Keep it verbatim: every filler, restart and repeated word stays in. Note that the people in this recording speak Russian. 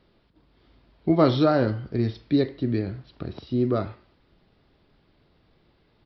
Уважаю, респект тебе, спасибо.